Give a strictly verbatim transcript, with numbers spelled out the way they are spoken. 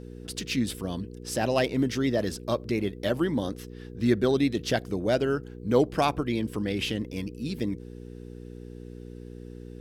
to choose from, satellite imagery that is updated every month, the ability to check the weather, know property information, and even